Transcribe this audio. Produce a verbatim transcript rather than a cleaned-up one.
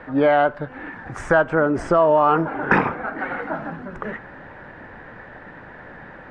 yet, et cetera, and so on.